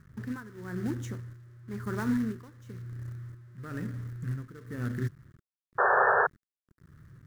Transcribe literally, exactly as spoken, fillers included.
tengo que madrugar mucho. Mejor vamos en mi coche. Vale, no creo que a Cristo